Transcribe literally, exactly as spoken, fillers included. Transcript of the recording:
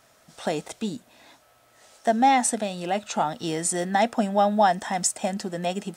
plate B. The mass of an electron is nine point one one times ten to the negative